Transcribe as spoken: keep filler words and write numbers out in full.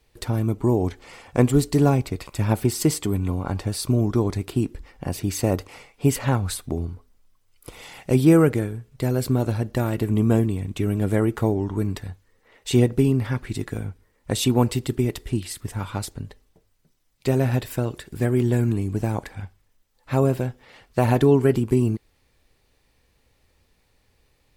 time abroad, and was delighted to have his sister-in-law and her small daughter keep, as he said, his house warm. A year ago, Della's mother had died of pneumonia during a very cold winter. She had been happy to go, as she wanted to be at peace with her husband. Della had felt very lonely without her. However, there had already been